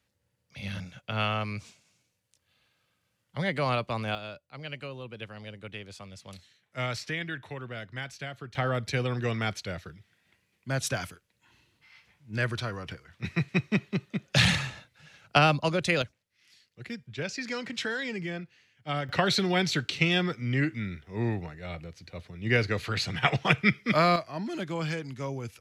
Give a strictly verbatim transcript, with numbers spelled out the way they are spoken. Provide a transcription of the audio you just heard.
Man, um, I'm gonna go on up on the. Uh, I'm gonna go a little bit different. I'm gonna go Davis on this one. Uh, standard quarterback: Matt Stafford, Tyrod Taylor. I'm going Matt Stafford. Matt Stafford. Never Tyrod Taylor. um, I'll go Taylor. Look at Jesse's going contrarian again. Uh, Carson Wentz or Cam Newton. Oh my God, that's a tough one. You guys go first on that one. uh, I'm gonna go ahead and go with